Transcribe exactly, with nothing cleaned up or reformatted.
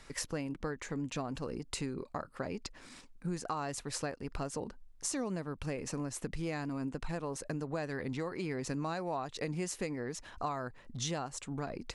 explained Bertram jauntily to Arkwright, whose eyes were slightly puzzled. Cyril never plays unless the piano and the pedals and the weather and your ears and my watch and his fingers are just right.